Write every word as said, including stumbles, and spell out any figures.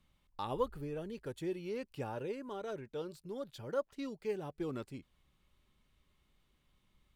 આવકવેરાની કચેરીએ ક્યારેય મારા રિટર્ન્સનો ઝડપથી ઉકેલ આપ્યો નથી.